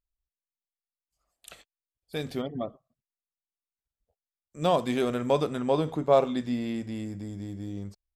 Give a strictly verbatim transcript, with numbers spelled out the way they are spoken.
Senti, ma no, dicevo, nel modo, nel modo in cui parli di, di- di- di- di-